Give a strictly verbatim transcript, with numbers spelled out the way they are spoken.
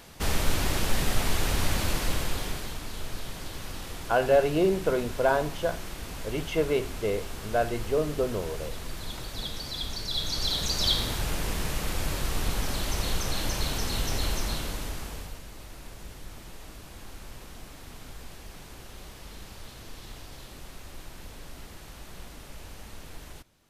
Al rientro in Francia ricevette la Legion d'Onore.